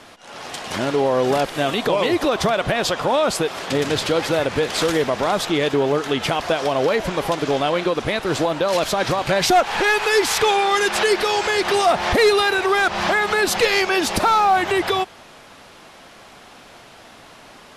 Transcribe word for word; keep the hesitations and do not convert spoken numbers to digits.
Down to our left now. Niko Mikla tried to pass across that may have misjudged that a bit. Sergei Bobrovsky had to alertly chop that one away from the front of the goal. Now in go the Panthers. Lundell, left side drop pass shot, and they scored. It's Niko Mikla. He let it rip, and this game is tied. Niko